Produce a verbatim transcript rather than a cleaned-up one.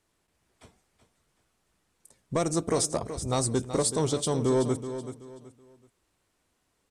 Bardzo prosta. Nazbyt prostą rzeczą byłoby